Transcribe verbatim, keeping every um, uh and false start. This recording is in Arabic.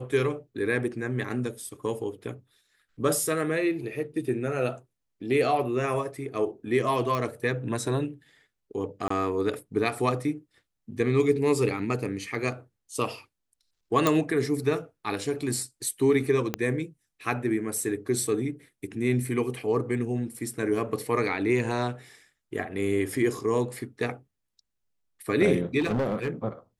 تقرا القرايه بتنمي عندك الثقافه وبتاع. بس انا مايل لحته ان انا لا، ليه اقعد اضيع وقتي او ليه اقعد اقرا كتاب مثلا وابقى بضيع في وقتي؟ ده من وجهه نظري عامه مش حاجه صح. وانا ممكن اشوف ده على شكل س- ستوري كده قدامي، حد بيمثل القصه دي، اتنين في لغه حوار بينهم، في سيناريوهات بتفرج عليها، يعني في اخراج في بتاع. فليه ايوه ليه لا؟ انا فاهم.